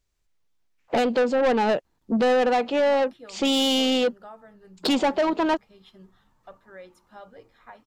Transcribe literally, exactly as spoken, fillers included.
Entonces, bueno, de, de verdad que si quizás te gustan las